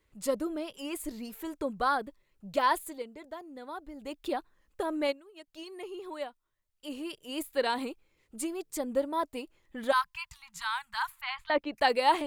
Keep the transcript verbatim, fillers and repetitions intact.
ਜਦੋਂ ਮੈਂ ਇਸ ਰੀਫਿਲ ਤੋਂ ਬਾਅਦ ਗੈਸ ਸਿਲੰਡਰ ਦਾ ਨਵਾਂ ਬਿੱਲ ਦੇਖਿਆ ਤਾਂ ਮੈਨੂੰ ਯਕੀਨ ਨਹੀਂ ਹੋਇਆ! ਇਹ ਇਸ ਤਰ੍ਹਾਂ ਹੈ ਜਿਵੇਂ ਚੰਦਰਮਾ 'ਤੇ ਰਾਕੇਟ ਲਿਜਾਣ ਦਾ ਫੈਸਲਾ ਕੀਤਾ ਗਿਆ ਹੈ!